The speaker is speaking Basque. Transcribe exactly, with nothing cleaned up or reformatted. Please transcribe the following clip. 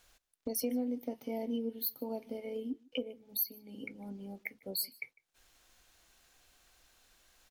Nazionalitateari buruzko galderei ere muzin egingo nioke pozik.